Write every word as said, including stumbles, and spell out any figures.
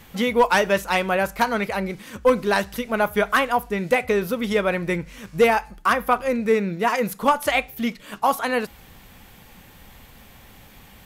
Diego Alves einmal, das kann doch nicht angehen. Und gleich kriegt man dafür einen auf den Deckel, so wie hier bei dem Ding, der einfach in den, ja, ins kurze Eck fliegt, aus einer